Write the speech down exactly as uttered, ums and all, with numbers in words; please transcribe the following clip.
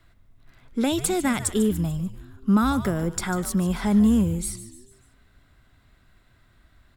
Later that evening, Margot tells me her news.